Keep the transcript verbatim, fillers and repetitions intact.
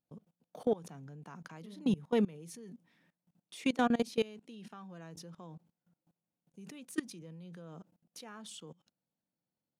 扩展跟打开，就是你会每一次去到那些地方回来之后，你对自己的那个枷锁